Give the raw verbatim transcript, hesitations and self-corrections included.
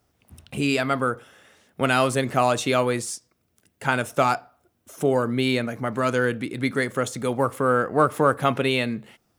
he, I remember when I was in college, he always kind of thought for me and like my brother, it'd be, it'd be great for us to go work for, work for a company and